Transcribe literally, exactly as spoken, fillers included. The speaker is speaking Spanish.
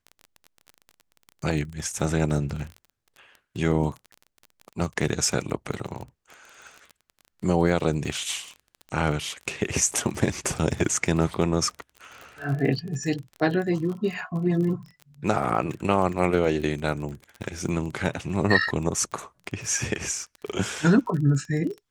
Ay, me estás ganando, eh. Yo no quería hacerlo, pero me voy a rendir. A ver, ¿qué instrumento es que no conozco? A ver, es el palo de lluvia, obviamente. No, no, no le voy a adivinar nunca. Es nunca, no lo conozco. ¿Qué es eso? ¿No lo conoces?